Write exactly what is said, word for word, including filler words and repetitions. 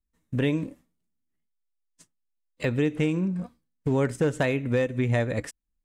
bring everything towards the side where we have X.